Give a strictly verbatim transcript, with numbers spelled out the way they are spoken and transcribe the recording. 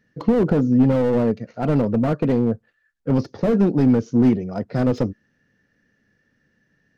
cool because, you know, like, I don't know, the marketing, it was pleasantly misleading, like kind of some